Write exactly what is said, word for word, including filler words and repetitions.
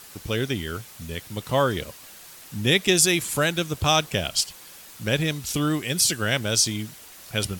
for Player of the Year, Nick Macario. Nick is a friend of the podcast. Met him through Instagram, as he has been